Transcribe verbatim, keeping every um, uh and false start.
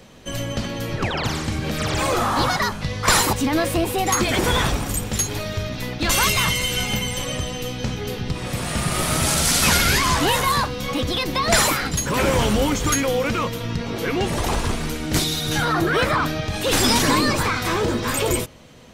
今だ。こちらの先生だ。ベルトだ。よかった。いいぞ、敵がダウンだ。彼はもう一人の俺だ。でもいいぞ、敵がダウンした。態度だけです。